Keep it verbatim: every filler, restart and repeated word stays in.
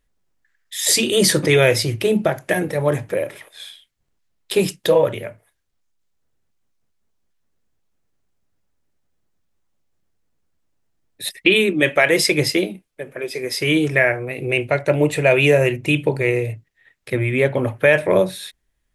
Sí, eso te iba a decir. Qué impactante, Amores Perros. Qué historia. Sí, me parece que sí. Me parece que sí. La- me, me impacta mucho la vida del tipo que, que vivía con los perros.